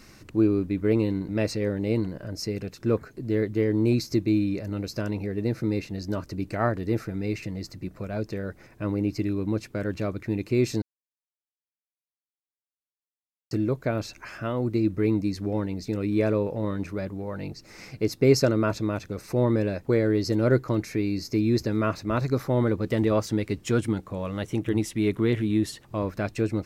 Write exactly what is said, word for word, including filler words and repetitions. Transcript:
We will be bringing Met Éireann in and say that, look, there there needs to be an understanding here that information is not to be guarded. Information is to be put out there, and we need to do a much better job of communication to look at how they bring these warnings, you know, yellow, orange, red warnings. It's based on a mathematical formula, whereas in other countries they use the mathematical formula, but then they also make a judgment call. And I think there needs to be a greater use of that judgment